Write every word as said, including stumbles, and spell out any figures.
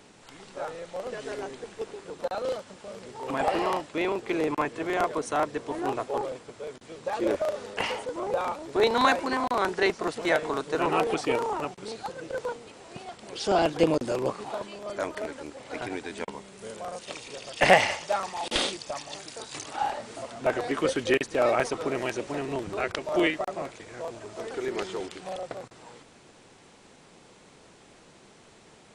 Mai pui un chile, mai trebuie apă să arde pe fund acolo. Cine? Păi nu mai punem, mă, Andrei, prostii acolo, te rog. Nu, n-am pus el, n-am pus el. Să arde, mă, de loc. Da, când te chinui degeaba. Dacă pui cu sugestia, hai să punem, hai să punem, nu. Dacă pui, ok. Călim așa un pic.